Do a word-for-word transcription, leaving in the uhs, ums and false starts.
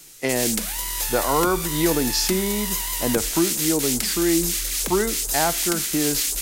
and the herb yielding seed, and the fruit yielding tree, fruit after his